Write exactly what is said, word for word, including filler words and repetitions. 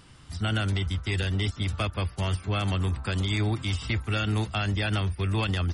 Nana Mediterane si Papa François manomboka anio isipra no andiana amin'ny voalohany